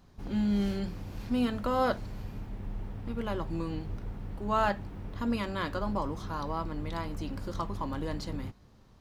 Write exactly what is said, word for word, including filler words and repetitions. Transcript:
อืมไม่งั้นก็ไม่เป็นไรหรอกมึงกูว่าถ้าไม่งั้นน่ะก็ต้องบอกลูกค้าว่ามันไม่ได้จริงๆคือเขาเพิ่งขอมาเลื่อนใช่ไหม